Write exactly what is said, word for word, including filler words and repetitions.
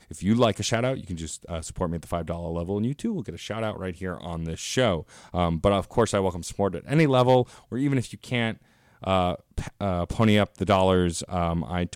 If you like a shout out, you can just uh, support me at the five dollars level, and you too will get a shout out right here on this show. Um, but of course, I welcome support at any level, or even if you can't uh, p- uh, pony up the dollars, um, I